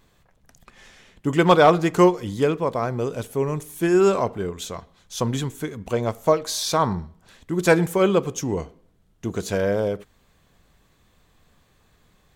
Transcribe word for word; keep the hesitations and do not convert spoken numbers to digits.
Du glemmer det aldrig punktum d k hjælper dig med at få nogle fede oplevelser, som ligesom bringer folk sammen. Du kan tage dine forældre på tur. Du kan tage